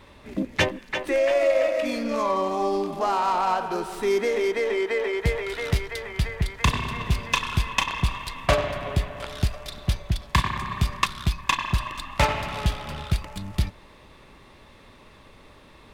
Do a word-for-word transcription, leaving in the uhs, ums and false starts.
Taking over the city.